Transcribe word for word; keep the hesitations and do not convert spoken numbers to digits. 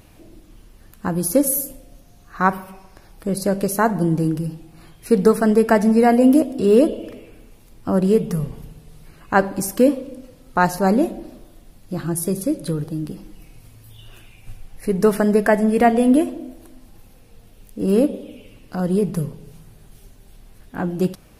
अब इसे half crochet के साथ बुन देंगे। फिर दो फंदे का जंजीरा लेंगे, एक और ये दो। अब इसके पास वाले यहां से इसे जोड़ देंगे। फिर दो फंदे का जंजीरा लेंगे, एक और ये दो। अब देखिए